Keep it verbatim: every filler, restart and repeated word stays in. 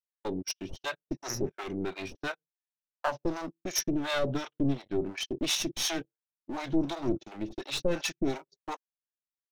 olmuştu işte. Fitness yapıyorum dedi işte. Haftanın üç günü veya dört günü gidiyorum işte. İş çıkışı uydurdum rutinimi işte. İşten çıkıyorum. Spor